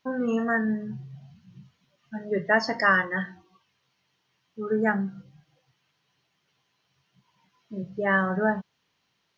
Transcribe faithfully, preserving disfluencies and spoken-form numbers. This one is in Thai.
พรุ่งนี้มันมันหยุดราชการนะรู้หรือยังหยุดยาวด้วย